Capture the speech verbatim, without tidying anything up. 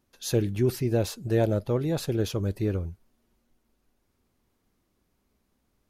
selyúcidas de Anatolia se le sometieron.